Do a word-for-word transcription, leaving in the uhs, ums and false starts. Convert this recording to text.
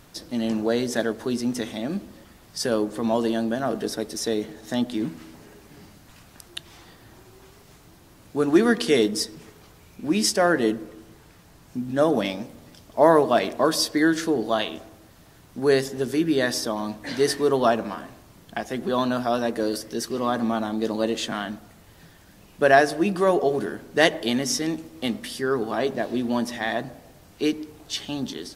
and in ways that are pleasing to him. So from all the young men, I would just like to say thank you. When we were kids, we started knowing our light, our spiritual light, with the V B S song, This Little Light of Mine. I think we all know how that goes. This little light of mine, I'm going to let it shine. But as we grow older, that innocent and pure light that we once had, it changes